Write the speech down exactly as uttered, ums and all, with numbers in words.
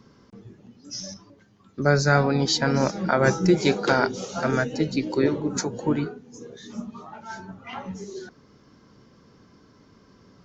bazabona ishyano abategeka amategeko yo guca ukuri